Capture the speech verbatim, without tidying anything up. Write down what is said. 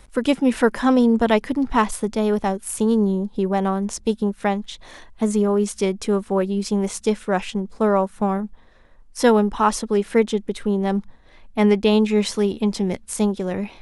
"Forgive me for coming, but I couldn't pass the day without seeing you," he went on, speaking French, as he always did, to avoid using the stiff Russian plural form, so impossibly frigid between them, and the dangerously intimate singular.